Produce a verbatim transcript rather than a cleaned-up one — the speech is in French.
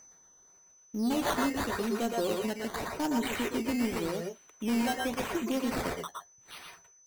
Monsieur Cyril d'abord n'aperçut pas Monsieur Ebenezer, mais il aperçut Déruchette.